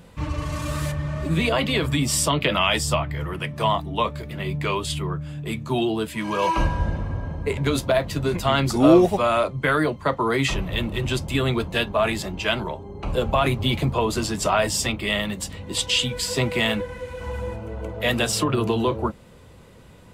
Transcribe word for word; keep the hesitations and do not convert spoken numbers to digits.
The idea of the sunken eye socket, or the gaunt look in a ghost, or a ghoul, if you will, it goes back to the times of uh, burial preparation and, and just dealing with dead bodies in general. The body decomposes, its eyes sink in, its, its cheeks sink in, and that's sort of the look we're